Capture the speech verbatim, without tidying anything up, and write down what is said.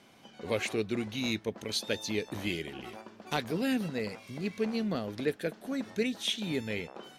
во что другие по простоте верили. А главное, не понимал, для какой причины